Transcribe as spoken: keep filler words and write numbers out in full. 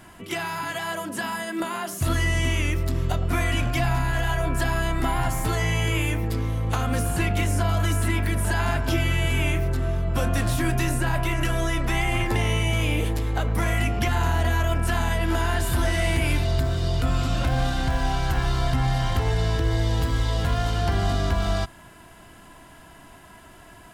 God, I don't die in my sleep. I pray to God I don't die in my sleep. I'm as sick as all these secrets I keep, but the truth is I can only be me. I pray to God I don't die in my sleep.